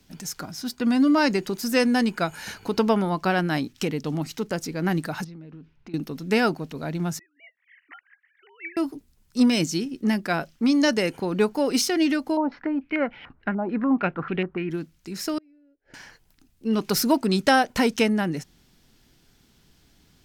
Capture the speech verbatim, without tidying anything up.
ですか。そして目の前で突然何か言葉もわからないけれども人たちが何か始めるっていうのと出会うことがありますよね。そういうイメージ、なんかみんなでこう旅行一緒に旅行をしていてあの異文化と触れているっていうそういうのとすごく似た体験なんです。